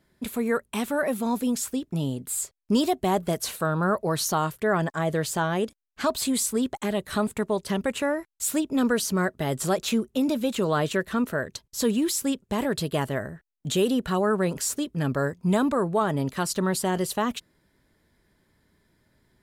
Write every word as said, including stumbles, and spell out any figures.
for your ever-evolving sleep needs. Need a bed that's firmer or softer on either side? Helps you sleep at a comfortable temperature? Sleep Number Smart Beds let you individualize your comfort, so you sleep better together. J D Power ranks Sleep Number number one in customer satisfaction.